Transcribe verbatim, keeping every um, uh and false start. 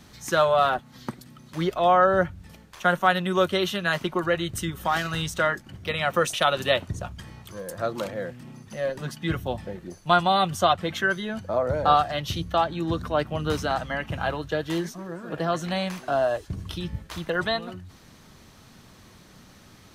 So uh, we are trying to find a new location, and I think we're ready to finally start getting our first shot of the day. So. Yeah, how's my hair? Yeah, it looks beautiful. Thank you. My mom saw a picture of you. All right. Uh, and she thought you looked like one of those uh, American Idol judges. All right. What the hell's the name? Uh, Keith Keith Urban.